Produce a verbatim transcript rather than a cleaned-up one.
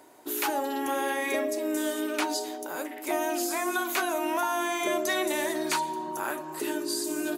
Fill my emptiness. I can't seem to fill my emptiness. I can't seem to